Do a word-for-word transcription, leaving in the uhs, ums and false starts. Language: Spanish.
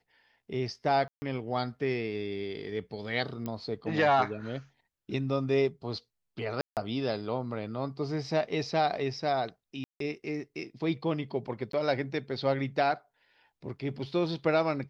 está con el guante de poder, no sé cómo ya. se llame, y en donde pues pierde la vida el hombre, ¿no? Entonces esa, esa, esa y, eh, eh, fue icónico porque toda la gente empezó a gritar, porque pues todos esperaban